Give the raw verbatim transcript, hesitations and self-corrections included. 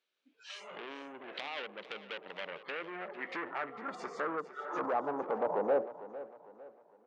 ونتعاون نطبقها مرة ثانية ويكون عند نفس السيد اللي عملنا طبقه